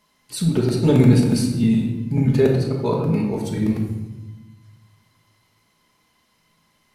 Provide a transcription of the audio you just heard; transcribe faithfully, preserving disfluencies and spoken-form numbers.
zu, dass es unangemessen ist, die Immunität des Abgeordneten aufzuheben.